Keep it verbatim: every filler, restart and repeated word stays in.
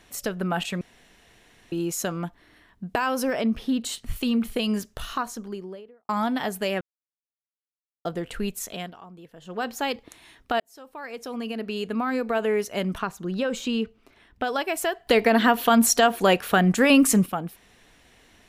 of the mushroom. Be some Bowser and Peach themed things possibly later on, as they have of their tweets and on the official website. But so far it's only going to be the Mario Brothers and possibly Yoshi. But like I said, they're going to have fun stuff like fun drinks and fun